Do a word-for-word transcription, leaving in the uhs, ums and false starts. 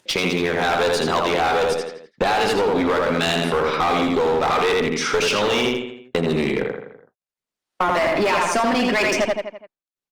changing your habits and healthy habits, that is what we recommend for how you go about it nutritionally in the new year. Love it. Yeah, so many great tips.